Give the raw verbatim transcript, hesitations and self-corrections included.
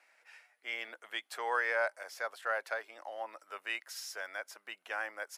in Victoria. Uh, South Australia taking on the Vics, and that's a big game. That's